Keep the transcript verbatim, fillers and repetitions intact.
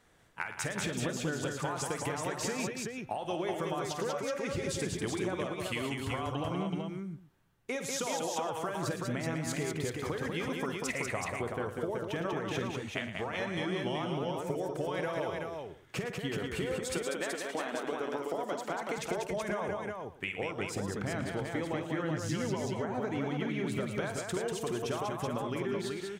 Attention listeners across the galaxy, all the way from Australia to Houston, do we have a pube problem? If so, our friends at Manscaped have cleared you for takeoff with their fourth generation and brand new Lawnmower four point oh. Kick your pubes to the next planet with the Performance Package four point oh. The orbits in your pants will feel like you're in zero gravity when you use the best tools for the job from the leaders